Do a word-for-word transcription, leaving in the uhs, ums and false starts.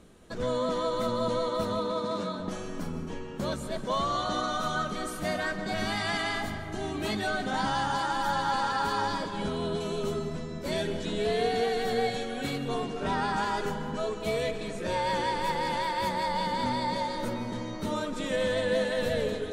Você pode ser até um milionário, ter o dinheiro e comprar o que quiser.